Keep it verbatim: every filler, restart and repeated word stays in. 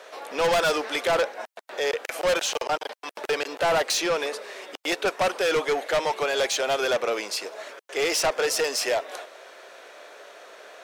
no van a duplicar eh, esfuerzos, van a complementar acciones, y esto es parte de lo que buscamos con el accionar de la provincia, que esa presencia